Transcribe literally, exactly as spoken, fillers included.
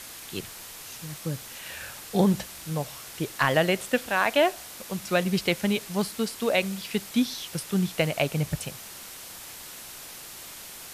geht. Sehr gut. Und noch die allerletzte Frage. Und zwar, liebe Stefanie, was tust du eigentlich für dich, dass du nicht deine eigene Patientin?